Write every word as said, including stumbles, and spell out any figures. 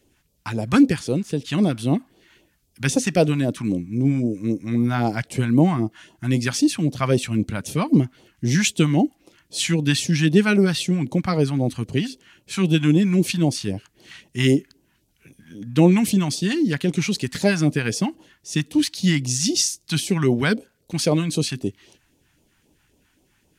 à la bonne personne, celle qui en a besoin, ben ça, c'est pas donné à tout le monde. Nous, on, on a actuellement un, un exercice où on travaille sur une plateforme, justement, sur des sujets d'évaluation et de comparaison d'entreprise, sur des données non financières. Et dans le non financier, il y a quelque chose qui est très intéressant, c'est tout ce qui existe sur le web concernant une société.